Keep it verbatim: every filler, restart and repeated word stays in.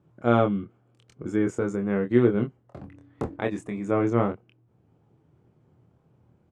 Um, Isaiah says I never agree with him. I just think he's always wrong.